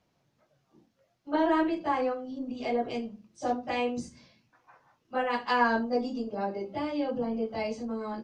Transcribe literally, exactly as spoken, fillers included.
marami tayong hindi alam, and sometimes mara, um, nagiging clouded tayo, blinded tayo sa mga